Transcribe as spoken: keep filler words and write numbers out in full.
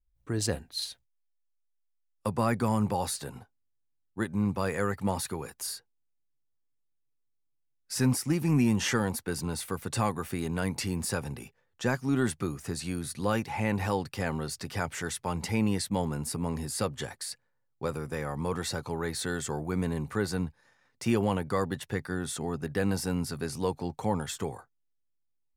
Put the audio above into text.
presents A Bygone Boston, written by Eric Moskowitz. Since leaving the insurance business for photography in nineteen seventy, Jack Luder's booth has used light handheld cameras to capture spontaneous moments among his subjects, whether they are motorcycle racers or women in prison, Tijuana garbage pickers, or the denizens of his local corner store.